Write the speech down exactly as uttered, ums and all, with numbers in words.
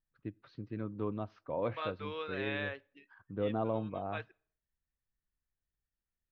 tipo, sentindo dor nas Uma costas, no dor, peso, né? Que, dor que na não, não lombar. faz.